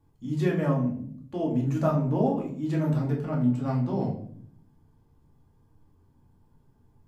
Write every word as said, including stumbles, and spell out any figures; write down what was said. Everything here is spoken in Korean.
이재명 또 민주당도 이재명 당대표나 민주당도